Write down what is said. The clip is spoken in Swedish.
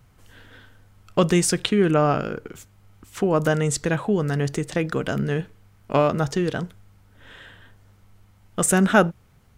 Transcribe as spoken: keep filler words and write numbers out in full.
Och det är så kul att få den inspirationen ute i trädgården nu och naturen. Och sen hade